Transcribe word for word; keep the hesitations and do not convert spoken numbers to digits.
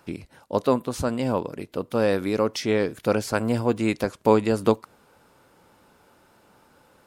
O tomto sa nehovorí. Toto je výročie, ktoré sa nehodí, tak povediať, do